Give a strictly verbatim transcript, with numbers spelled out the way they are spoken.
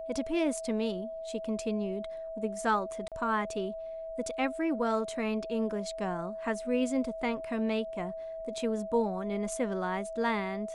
It appears to me," she continued with exalted piety, "that every well-trained English girl has reason to thank her Maker that she was born in a civilized land."